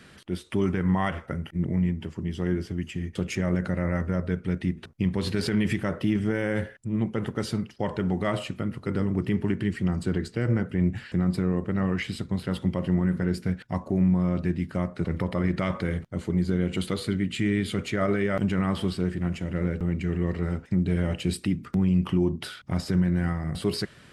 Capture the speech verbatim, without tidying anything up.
destul de mari pentru unii dintre furnizorii de servicii sociale care ar avea de plătit impozite semnificative, nu pentru că sunt foarte bogați, ci pentru că de-a lungul timpului, prin finanțări externe, prin finanțări europene, au reușit să construiască un patrimoniu care este acum dedicat în totalitate furnizării acestor servicii sociale, iar în general sursele financiare ale O N G-urilor de acest tip nu includ asemenea surse.